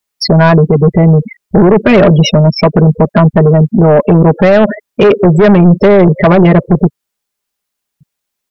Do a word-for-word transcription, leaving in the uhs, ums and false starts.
che dei temi europei. Oggi c'è uno sciopero importante a livello europeo e ovviamente il Cavaliere ha potuto